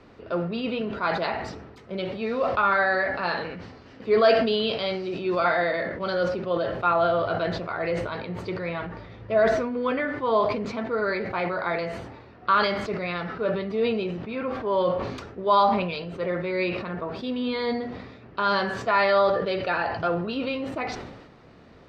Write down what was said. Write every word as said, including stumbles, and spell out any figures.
a weaving project. And if you are, um, if you're like me and you are one of those people that follow a bunch of artists on Instagram, there are some wonderful contemporary fiber artists on Instagram who have been doing these beautiful wall hangings that are very kind of bohemian um, styled. They've got a weaving section